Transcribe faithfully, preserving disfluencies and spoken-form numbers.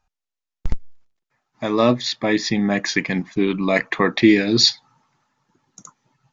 I love spicy Mexican food like tortillas.